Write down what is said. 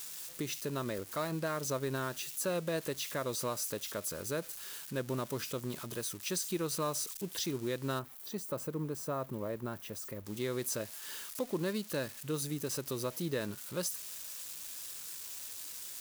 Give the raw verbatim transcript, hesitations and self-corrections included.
pište na mail kalendář zavináč c b tečka rozhlas tečka c z nebo na poštovní adresu Český rozhlas U tři U jedna tři sedmdesát nula jedna České Budějovice. Pokud nevíte, dozvíte se to za týden. Ve